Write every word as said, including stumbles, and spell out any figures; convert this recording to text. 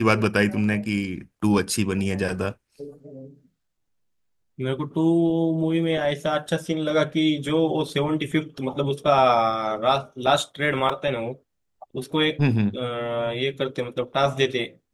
बात बताई तुमने कि टू अच्छी बनी है ज्यादा। मेरे को टू मूवी में ऐसा अच्छा सीन लगा कि जो वो सेवेंटी फिफ्थ मतलब उसका लास्ट ट्रेड मारता है ना वो, उसको एक हम्म हम्म। अ, ये करते मतलब टास्क देते